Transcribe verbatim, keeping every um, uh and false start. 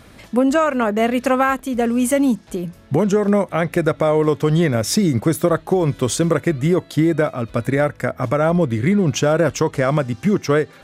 Buongiorno e ben ritrovati da Luisa Nitti. Buongiorno anche da Paolo Tognina. Sì, in questo racconto sembra che Dio chieda al patriarca Abramo di rinunciare a ciò che ama di più, cioè